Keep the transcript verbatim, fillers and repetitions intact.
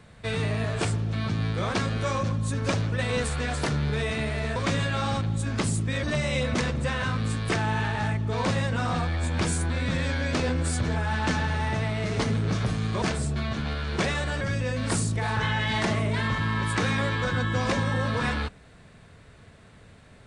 Gonna go to the place that's the best. Going up to the spirit, lay me down to die. Going up to the spirit in the sky. When I read in the sky, that's where I'm gonna go.